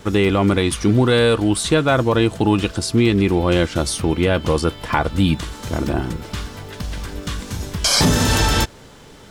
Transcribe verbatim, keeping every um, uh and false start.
اعلام رئیس جمهور روسیه درباره خروج قسمی نیروهایش از سوریه ابراز تردید کردند.